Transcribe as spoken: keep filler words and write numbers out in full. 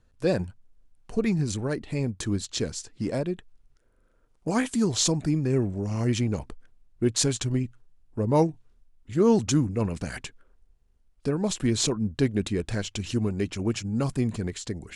Then, putting his right hand to his chest, he added, "I feel something there rising up. It says to me, 'Rameau, you'll do none of that.' There must be a certain dignity attached to human nature which nothing can extinguish.